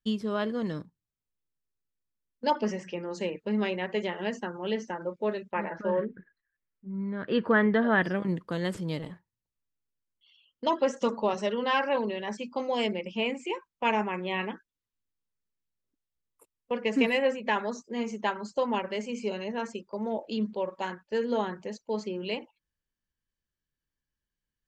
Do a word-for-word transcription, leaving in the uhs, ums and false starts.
¿Hizo algo? No. No, pues es que no sé, pues imagínate, ya nos están molestando por el Por- parasol. No. ¿Y cuándo se va a reunir con la señora? No, pues tocó hacer una reunión así como de emergencia para mañana, porque es que necesitamos, necesitamos tomar decisiones así como importantes lo antes posible.